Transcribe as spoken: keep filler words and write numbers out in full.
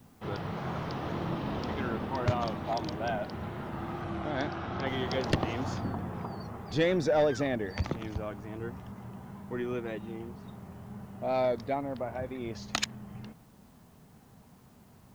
But you can report on a problem with that. All right. Can I get your guys' names? James Alexander. James Alexander. Where do you live at, James? Uh, down there by Hy-Vee East.